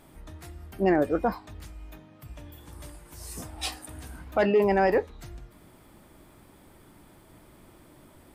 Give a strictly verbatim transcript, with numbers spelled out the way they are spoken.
ഇങ്ങനെ വരും കേട്ടോ. പല്ല് ഇങ്ങനെ വരും.